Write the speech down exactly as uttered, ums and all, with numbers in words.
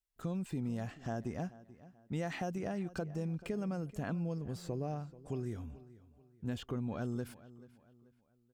كن في مياه هادئة. مياه هادئة يقدم كلمة للتأمل والصلاة كل يوم. نشكر المؤلف